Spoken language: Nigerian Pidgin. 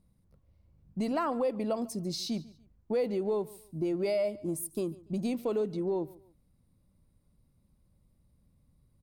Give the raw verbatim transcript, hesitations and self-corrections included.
The lamb wey belong to the sheep wey the wolf dey wear im skin begin follow the wolf